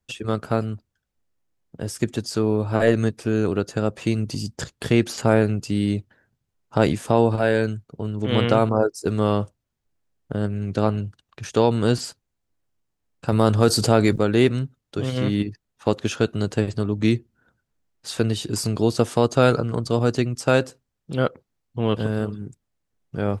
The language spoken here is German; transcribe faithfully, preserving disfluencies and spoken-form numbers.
Beispiel, man kann, es gibt jetzt so Heilmittel oder Therapien, die Tr- Krebs heilen, die H I V heilen und wo man Mhm. damals immer ähm, dran gestorben ist, kann man heutzutage überleben durch Mhm. die fortgeschrittene Technologie. Das finde ich ist ein großer Vorteil an unserer heutigen Zeit. Ja, hundert Prozent. Ähm, ja.